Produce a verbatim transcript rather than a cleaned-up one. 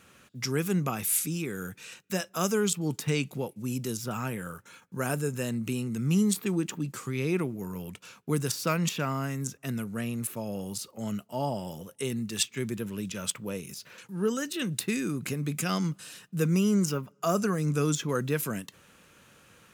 driven by fear that others will take what we desire, rather than being the means through which we create a world where the sun shines and the rain falls on all in distributively just ways. Religion, too, can become the means of othering those who are different.